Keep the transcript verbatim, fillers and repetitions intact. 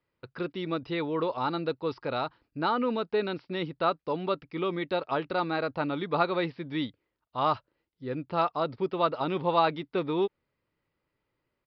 ಪ್ರಕೃತಿ ಮಧ್ಯೆ ಓಡೋ ಆನಂದಕ್ಕೋಸ್ಕರ ನಾನು ಮತ್ತೆ ನನ್ ಸ್ನೇಹಿತ ತೊಂಬತ್ತ್ ಕಿಲೋಮೀಟರ್ ಅಲ್ಟ್ರಾ ಮ್ಯಾರಥಾನಲ್ಲಿ ಭಾಗವಹಿಸಿದ್ವಿ. ಆಹ್! ಎಂಥ ಅದ್ಭುತ್ವಾದ್ ಅನುಭವ ಆಗಿತ್ತದು!